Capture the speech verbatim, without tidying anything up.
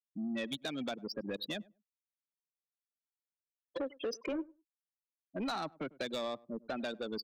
Witamy bardzo serdecznie. Cześć wszystkim. No, oprócz tego standardowy